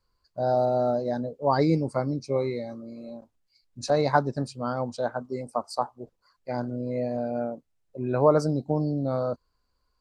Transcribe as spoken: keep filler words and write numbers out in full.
آه يعني واعيين وفاهمين شويه يعني. مش اي حد تمشي معاه، ومش اي حد ينفع تصاحبه يعني. آه اللي هو لازم يكون